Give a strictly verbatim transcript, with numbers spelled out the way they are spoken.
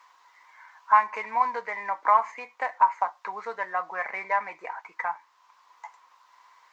Anche il mondo del no profit ha fatto uso della guerriglia mediatica.